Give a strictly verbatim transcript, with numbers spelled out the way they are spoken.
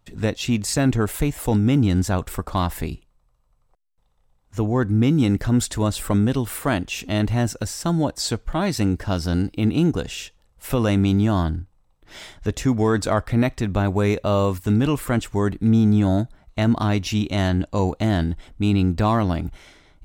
that she'd send her faithful minions out for coffee. The word minion comes to us from Middle French and has a somewhat surprising cousin in English, filet mignon. The two words are connected by way of the Middle French word mignon, M I G N O N, meaning darling.